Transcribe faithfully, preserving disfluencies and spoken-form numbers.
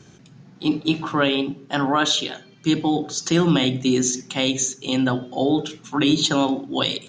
In Ukraine and Russia, people still make these cakes in the old traditional way.